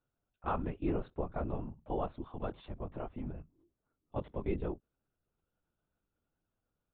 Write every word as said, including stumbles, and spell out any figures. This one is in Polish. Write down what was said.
A my i rozpłakaną po łasuchować się potrafimy, odpowiedział.